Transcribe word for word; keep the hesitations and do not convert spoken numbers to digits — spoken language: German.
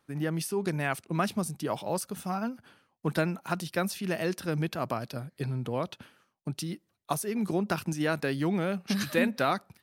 Die haben mich so genervt. Und manchmal sind die auch ausgefallen. Und dann hatte ich ganz viele ältere MitarbeiterInnen dort. Und die aus irgendeinem Grund dachten sie, ja, der junge Student da,